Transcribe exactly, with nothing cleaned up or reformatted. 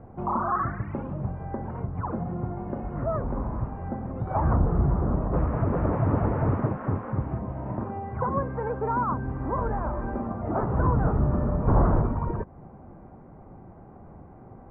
Someone finish it off! Slow down! Persona!